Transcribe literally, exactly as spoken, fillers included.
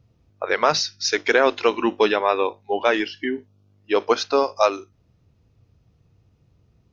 Además, se crea otro grupo llamado Mugai Ryu y opuesto al